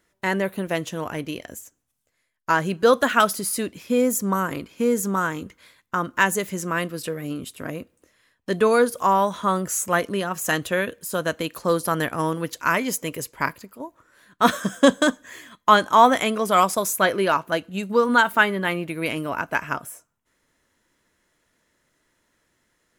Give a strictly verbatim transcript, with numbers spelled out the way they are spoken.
and their conventional ideas. Uh, he built the house to suit his mind, his mind, um, as if his mind was deranged, right? The doors all hung slightly off center so that they closed on their own, which I just think is practical. On all the angles are also slightly off. Like, you will not find a ninety degree angle at that house.